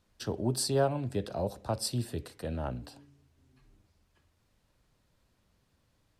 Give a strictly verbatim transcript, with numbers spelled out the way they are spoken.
Der Ozean wird auch Pazifik genannt.